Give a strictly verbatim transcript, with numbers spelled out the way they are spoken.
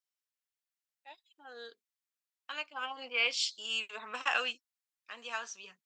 ال أنا كمان دي عشقي باحبها أوي، عندي هوس بيها.